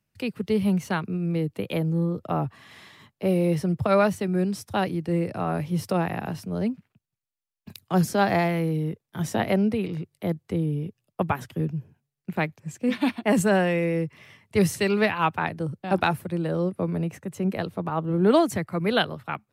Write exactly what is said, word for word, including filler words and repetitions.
måske kunne det hænge sammen med det andet, og øh, sådan prøver at se mønstre i det, og historier og sådan noget, ikke? Og så er, øh, og så er anden del at, øh, at bare skrive den, faktisk. Ikke? altså, øh, det er jo selve arbejdet, ja. At bare få det lavet, hvor man ikke skal tænke alt for meget. Man bliver nødt til at komme et eller andet frem.